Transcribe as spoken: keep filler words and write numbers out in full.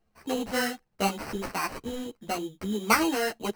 major, then C slash E, then B minor, which